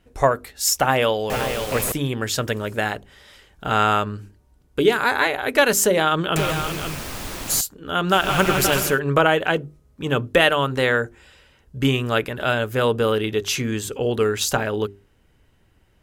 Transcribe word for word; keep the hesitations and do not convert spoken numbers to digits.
park style or, or theme or something like that. Um, but yeah, I, I gotta say I'm I'm, I'm, I'm, I'm not one hundred percent certain, but I I you know bet on there being like an uh, availability to choose older style look.